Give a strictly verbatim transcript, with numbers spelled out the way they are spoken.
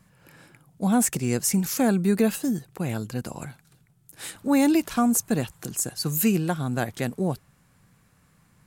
Och han skrev sin självbiografi på äldre dagar. Och enligt hans berättelse så ville han verkligen åt